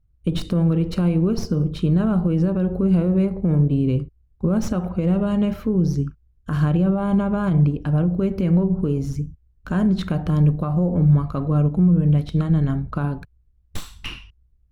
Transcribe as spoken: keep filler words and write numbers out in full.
Ekitongore kya Iweso kiine abahwezi abarikwehayo beekundiire kubaasa kuheera abaana efuuzi ahari abaana abandi abarikwetenga obuhwezi kandi kikatandikwaho omu mwaka gwa rukumi rwenda kinaana na mukaaga.